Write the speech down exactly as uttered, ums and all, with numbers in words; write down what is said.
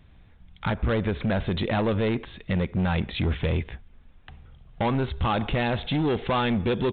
I pray this message elevates and ignites your faith. On this podcast, you will find biblical